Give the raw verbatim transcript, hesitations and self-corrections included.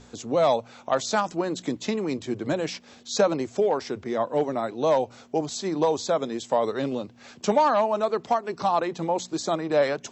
as well. Our south winds continuing to diminish. seventy-four should be our overnight low. We'll see low seventies farther inland. Tomorrow, another partly cloudy to mostly sunny day at